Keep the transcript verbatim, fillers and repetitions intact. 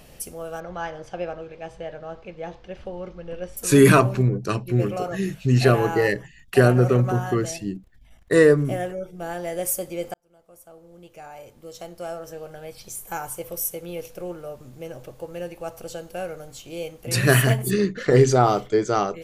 si muovevano mai, non sapevano che le case erano anche di altre forme nel resto del Sì, mondo, appunto, quindi per appunto, loro diciamo era, che, che è era andata un po' normale. così. Ehm, Era normale, adesso è diventata una cosa unica e duecento euro secondo me ci sta. Se fosse mio il trullo, meno- con meno di quattrocento euro non ci entri, nel senso che... Esatto, esatto.